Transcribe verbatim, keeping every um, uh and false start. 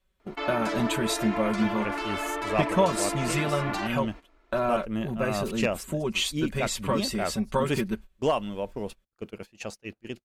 uh, interest in Bougainville because New Zealand helped uh, well, basically forge the peace process and brokered the. Главный вопрос, который сейчас стоит перед